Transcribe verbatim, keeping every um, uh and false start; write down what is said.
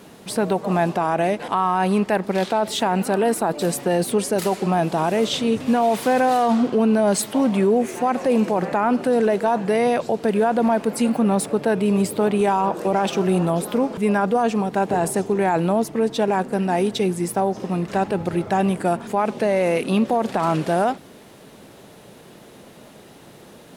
Surse documentare, a interpretat și a înțeles aceste surse documentare și ne oferă un studiu foarte important legat de o perioadă mai puțin cunoscută din istoria orașului nostru, din a doua jumătate a secolului al nouăsprezecelea, când aici exista o comunitate britanică foarte importantă.